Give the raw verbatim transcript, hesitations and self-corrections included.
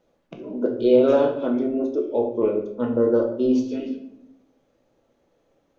The airline continues to operate under the Eastern